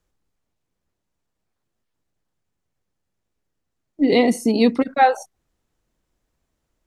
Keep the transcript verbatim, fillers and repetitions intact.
É assim, eu por acaso,